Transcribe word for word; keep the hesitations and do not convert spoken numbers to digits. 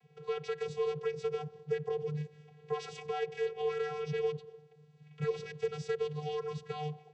Плача ко своего принца да те пробуди, проша су майке, ovo je realan život. Preuzmite na sebe odgovornost kao